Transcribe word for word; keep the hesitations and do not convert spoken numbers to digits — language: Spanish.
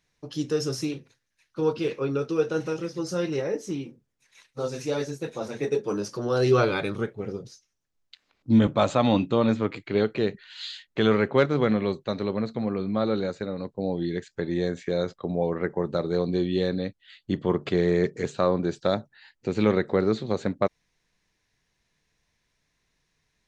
poquito, eso sí, como que hoy no tuve tantas responsabilidades y no sé si a veces te pasa que te pones como a divagar en recuerdos. Me pasa montones porque creo que, que los recuerdos, bueno, los, tanto los buenos como los malos le hacen a uno como vivir experiencias, como recordar de dónde viene y por qué está donde está. Entonces los recuerdos pues, hacen parte